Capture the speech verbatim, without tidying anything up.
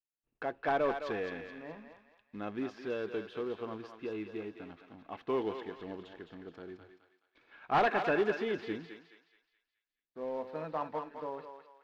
Κακαρότσε. Να δεις ε, το επεισόδιο αυτό, να δεις τι αηδία ήταν αυτό. Αυτό εγώ σκέφτομαι, από το σκέφτομαι κατσαρίδα. Άρα κατσαρίδες ή ύψη. Το, αυτό είναι το unboxing, το